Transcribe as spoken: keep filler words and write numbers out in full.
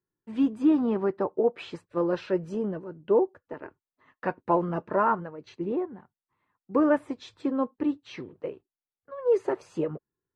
Введение в это общество лошадиного доктора, как полноправного члена, было сочтено причудой, ну не совсем